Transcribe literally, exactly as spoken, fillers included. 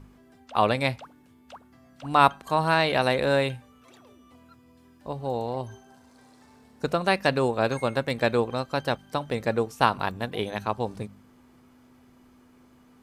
เอาแล้วไงมับเขาให้อะไรเอ่ยโอ้โหคือต้องได้กระดูกอะทุกคนถ้าเป็นกระดูกเนาะก็จะต้องเป็นกระดูกสามอันนั่นเองนะครับผมถึง